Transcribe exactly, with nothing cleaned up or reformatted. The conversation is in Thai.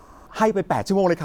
ให้ไปแปดชั่วโมงเลยครับ